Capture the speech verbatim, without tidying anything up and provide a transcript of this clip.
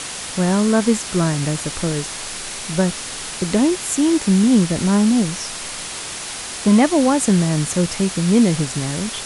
Well, love is blind, I suppose, but it don't seem to me that mine is. There never was a man so taken in at his marriage.